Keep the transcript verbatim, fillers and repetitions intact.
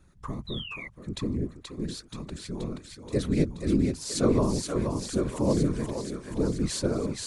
proper, proper, continue, continue, continue, as we had, as we had so long, so long, so far, it will be so.